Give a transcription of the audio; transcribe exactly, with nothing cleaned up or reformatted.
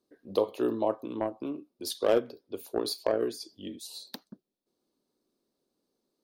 Doctor Martin Martin described the force fire's use.